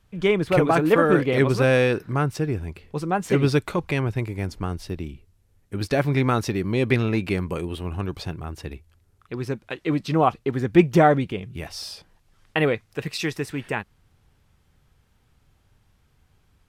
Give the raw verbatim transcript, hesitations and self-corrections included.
game as well. Came it was a Liverpool for, game. It was it? a Man City, I think. Was it Man City? It was a cup game, I think, against Man City. It was definitely Man City. It may have been a league game, but it was one hundred percent Man City. It was a. It was. Do you know what? It was a big derby game. Yes. Anyway, the fixtures this week, Dan.